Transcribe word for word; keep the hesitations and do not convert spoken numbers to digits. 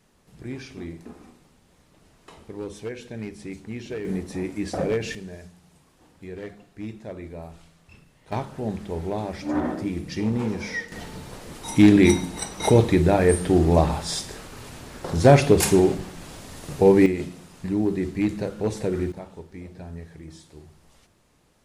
prišli prvosveštenici i književnici i starešine i rek, pitali ga kakvom to vlašću ti činiš ili ko ti daje tu vlast. Zašto su ovi ljudi pita, postavili tako pitanje Hristu?